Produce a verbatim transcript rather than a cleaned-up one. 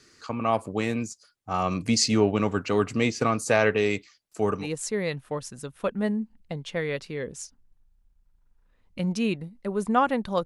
coming off wins. Um, V C U will win over George Mason on Saturday. For the Assyrian forces of footmen and charioteers. Indeed, it was not until